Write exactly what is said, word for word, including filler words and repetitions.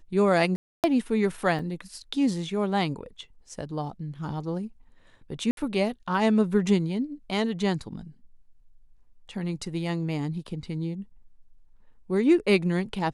"Your anxiety for your friend excuses your language," said Lawton haughtily. "But you forget I am a Virginian and a gentleman." Turning to the young man, he continued, "Were you ignorant, Captain